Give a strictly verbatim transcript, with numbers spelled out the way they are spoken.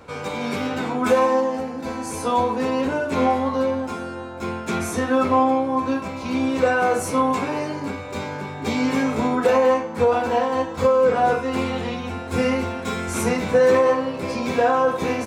Il voulait sauver le monde, c'est le monde qui l'a sauvé. Il voulait connaître la vérité, c'est elle qui l'a fait.